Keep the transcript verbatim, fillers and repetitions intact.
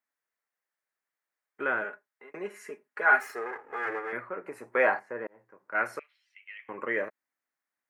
Claro, en ese caso, bueno, lo mejor que se puede hacer en estos casos, si querés un ruido